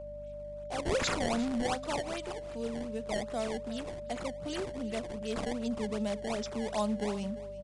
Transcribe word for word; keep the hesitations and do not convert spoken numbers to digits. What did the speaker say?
At this point, we are cooperating fully with the authorities as a police investigation into the matter is still ongoing.